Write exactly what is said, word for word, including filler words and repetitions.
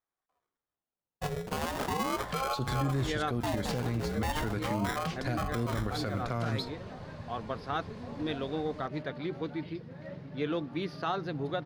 So to do this, just go to your settings and make sure that you tap build number seven times. और बरसात में लोगों को काफ़ी तकलीफ होती थी। ये लोग बीस साल से भुगत